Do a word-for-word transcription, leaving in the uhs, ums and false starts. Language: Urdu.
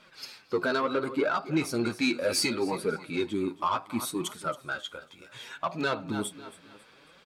تو کہنا مطلب ہے کہ اپنی سنگتی ایسے لوگوں سے رکھیے جو آپ کی سوچ کے ساتھ میچ کرتی ہے. اپنا دوست